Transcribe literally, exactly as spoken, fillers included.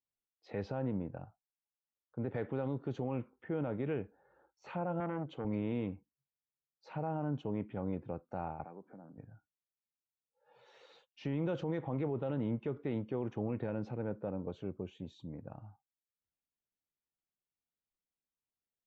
재산입니다. 근데 백부장은 그 종을 표현하기를 사랑하는 종이 사랑하는 종이 병이 들었다라고 표현합니다. 주인과 종의 관계보다는 인격 대 인격으로 종을 대하는 사람이었다는 것을 볼 수 있습니다.